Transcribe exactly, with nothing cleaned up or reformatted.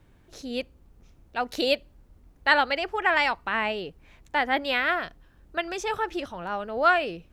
คิดเราคิดแต่เราไม่ได้พูดอะไรออกไปแต่ทีเนี้ยมันไม่ใช่ความผิดของเรานะเว้ย